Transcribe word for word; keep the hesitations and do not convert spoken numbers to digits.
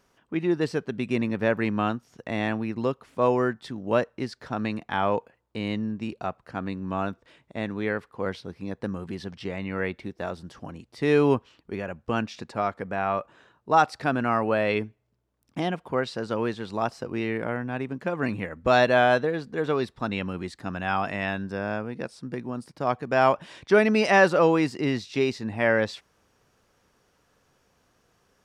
We do this at the beginning of every month, and we look forward to what is coming out in the upcoming month. And we are, of course, looking at the movies of January two thousand twenty-two. We got a bunch to talk about, lots coming our way. And, of course, as always, there's lots that we are not even covering here. But uh, there's there's always plenty of movies coming out, and uh, we got some big ones to talk about. Joining me, as always, is Jason Harris.